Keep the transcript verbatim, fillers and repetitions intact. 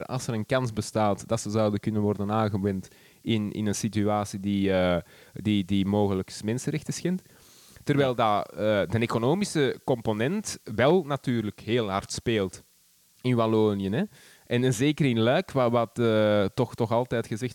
Als er een kans bestaat dat ze zouden kunnen worden aangewend in, in een situatie die, uh, die, die mogelijk mensenrechten schendt. Terwijl dat, uh, de economische component wel natuurlijk heel hard speelt in Wallonië. Hè? En zeker in Luik, wat, wat uh, toch, toch altijd gezegd